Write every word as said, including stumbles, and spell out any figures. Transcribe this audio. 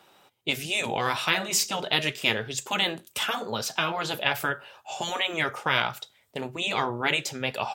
If you are a highly skilled educator who's put in countless hours of effort honing your craft, then we are ready to make a